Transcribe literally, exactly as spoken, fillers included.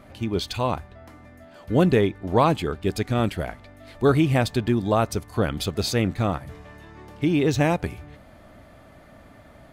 he was taught. One day, Roger gets a contract where he has to do lots of crimps of the same kind. He is happy.